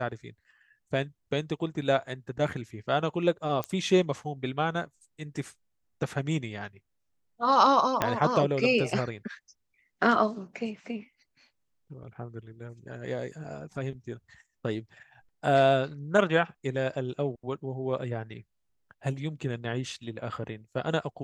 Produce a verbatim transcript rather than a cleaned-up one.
تعرفين. فانت فانت قلت لا انت داخل فيه، فانا اقول لك اه في شيء مفهوم بالمعنى، انت ف- تفهميني يعني، اه اه اه يعني اه اه حتى ولو لم اوكي. تظهرين. اه اه اوكي اوكي. الحمد لله يا يا يا فهمت. طيب، آه نرجع إلى الأول، وهو يعني هل يمكن أن نعيش للآخرين؟ فأنا